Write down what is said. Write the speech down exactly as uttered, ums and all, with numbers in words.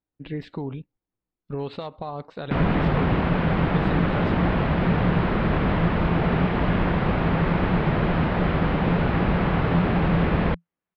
Elementary School, Rosa Parks Elementary School is in Fresno.